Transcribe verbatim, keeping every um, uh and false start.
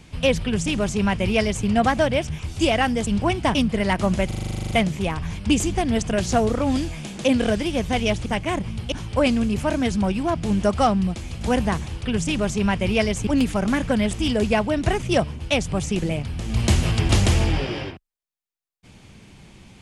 Exclusivos y materiales innovadores te harán de cincuenta entre la competencia. Visita nuestro showroom en Rodríguez Arias Zacar o en uniformes moyua punto com. Recuerda, exclusivos y materiales, uniformar con estilo y a buen precio es posible.